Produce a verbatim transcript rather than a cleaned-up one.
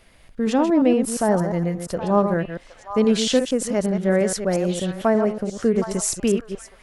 Roujon remained silent an instant longer. Then he shook his head in various ways and finally concluded to speak.